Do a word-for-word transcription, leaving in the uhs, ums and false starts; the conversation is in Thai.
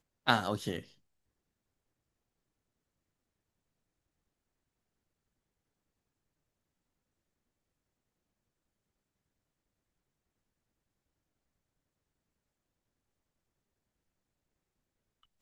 อ่าโอเค